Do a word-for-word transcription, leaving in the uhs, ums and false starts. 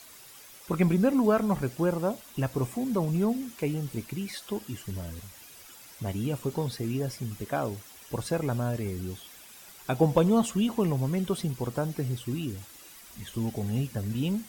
Porque en primer lugar nos recuerda la profunda unión que hay entre Cristo y su madre. María fue concebida sin pecado, por ser la madre de Dios. Acompañó a su hijo en los momentos importantes de su vida. Estuvo con él también